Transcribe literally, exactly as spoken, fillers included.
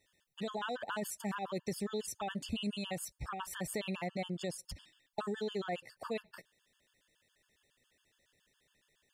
It allowed us to have like this really spontaneous processing and then just a really like quick